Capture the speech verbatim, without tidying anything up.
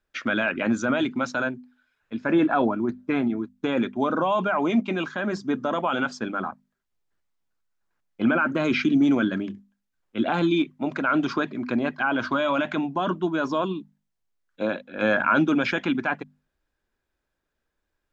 مش ملاعب. يعني الزمالك مثلا الفريق الاول والثاني والثالث والرابع ويمكن الخامس بيتدربوا على نفس الملعب. الملعب ده هيشيل مين ولا مين؟ الاهلي ممكن عنده شويه امكانيات اعلى شويه، ولكن برضه بيظل آه، آه، عنده المشاكل بتاعت